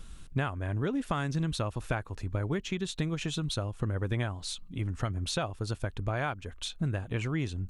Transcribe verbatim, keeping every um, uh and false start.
Now man really finds in himself a faculty by which he distinguishes himself from everything else, even from himself as affected by objects, and that is reason.